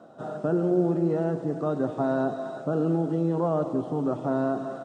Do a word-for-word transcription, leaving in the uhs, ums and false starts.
فالموريات قدحا فالمغيرات صبحا